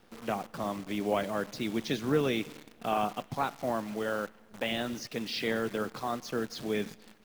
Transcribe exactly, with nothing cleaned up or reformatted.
dot com, V Y R T, which is really uh, a platform where bands can share their concerts with